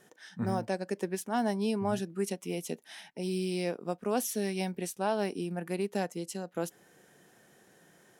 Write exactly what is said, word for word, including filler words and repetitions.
Но угу. так как это Беслан, они, угу. может быть, ответят. И вопросы я им прислала, и Маргарита ответила просто...